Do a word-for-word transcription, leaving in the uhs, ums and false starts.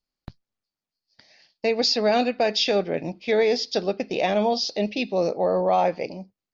They were surrounded by children, curious to look at the animals and people that were arriving.